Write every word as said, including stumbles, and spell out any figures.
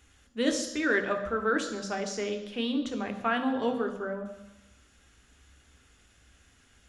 This spirit of perverseness, I say, came to my final overthrow.